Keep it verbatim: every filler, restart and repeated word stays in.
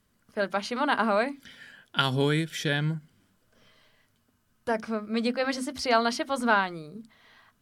Filipa Šimona, ahoj. Ahoj všem. Tak my děkujeme, že jsi přijal naše pozvání.